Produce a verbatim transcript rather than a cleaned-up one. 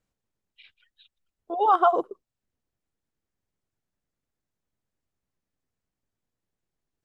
Waouh!